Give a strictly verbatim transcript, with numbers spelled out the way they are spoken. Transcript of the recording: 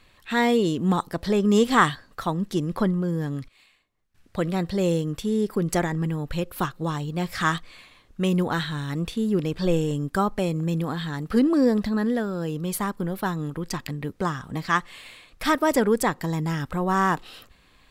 ให้เหมาะกับเพลงนี้ค่ะของกิ๋นคนเมืองผลงานเพลงที่คุณจรัญมโนเพชรฝากไว้นะคะเมนูอาหารที่อยู่ในเพลงก็เป็นเมนูอาหารพื้นเมืองทั้งนั้นเลยไม่ทราบคุณผู้ฟังรู้จักกันหรือเปล่านะคะคาดว่าจะรู้จักกันแล้วนะเพราะว่า